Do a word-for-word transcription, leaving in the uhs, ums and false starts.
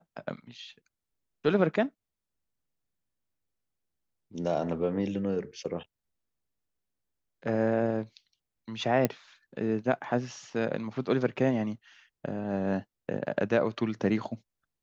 مش مش اوليفر كان. لا انا بميل لنوير بصراحة. آه مش عارف. آه لا، حاسس آه، المفروض اوليفر كان يعني. آه آه، اداؤه طول تاريخه